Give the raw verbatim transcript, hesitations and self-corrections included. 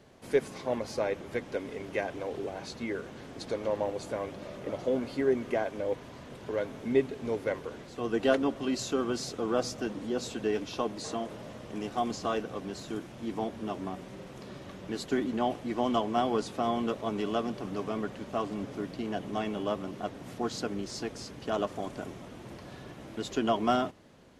Fifth homicide victim in Gatineau last year. Mister Normand was found in a home here in Gatineau around mid-November. So the Gatineau Police Service arrested yesterday in Charbisson in the homicide of Mister Yvon Normand. Mister Yvon Normand was found on the eleventh of November two thousand thirteen at nine eleven at four seventy-six Pierre Lafontaine. Mister Normand